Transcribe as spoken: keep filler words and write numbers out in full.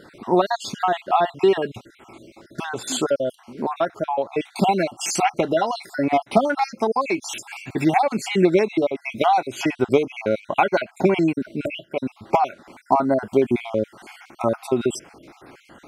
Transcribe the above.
last night I did this, uh, what I call a kind of psychedelic thing. I turned out the lights. If you haven't seen the video, you got to see the video. I got clean neck and butt on that video uh, to this